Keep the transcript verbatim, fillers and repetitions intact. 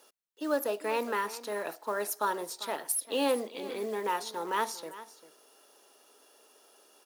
He was a grandmaster of correspondence chess and an international master.